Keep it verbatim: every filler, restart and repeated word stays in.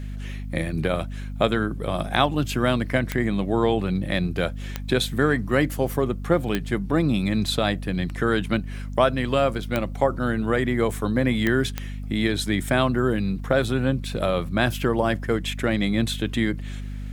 and uh, other uh, outlets around the country and the world, and, and uh, just very grateful for the privilege of bringing insight and encouragement. Rodney Love has been a partner in radio for many years. He is the founder and president of Master Life Coach Training Institute.